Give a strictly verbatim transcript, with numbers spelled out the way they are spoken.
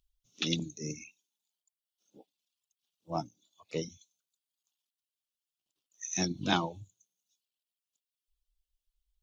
in the one. Okay. And now